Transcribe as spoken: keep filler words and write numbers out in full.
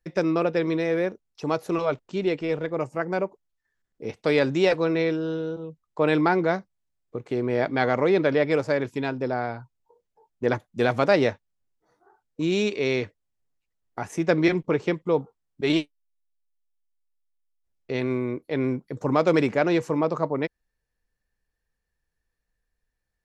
no la terminé de ver. Shumatsu no Valkyria, que es Record of Ragnarok. Estoy al día con el, con el manga, porque me, me agarró y en realidad quiero saber el final de, la, de, la, de las batallas. Y eh, así también, por ejemplo, veía en, en, en formato americano y en formato japonés